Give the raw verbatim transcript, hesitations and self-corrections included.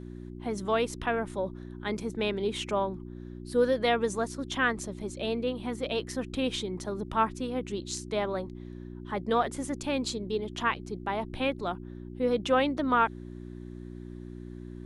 his voice powerful and his memory strong, so that there was little chance of his ending his exhortation till the party had reached Stirling, had not his attention been attracted by a pedlar who had joined the march